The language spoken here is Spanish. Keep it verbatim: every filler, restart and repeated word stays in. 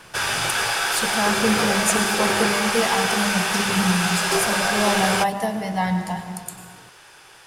Su trabajo influenció fuertemente a otros espíritus hindúes, sobre todo al Advaita Vedanta.